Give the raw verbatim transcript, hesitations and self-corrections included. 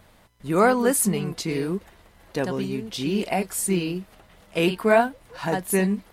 You're listening to W G X C, Acra, Hudson,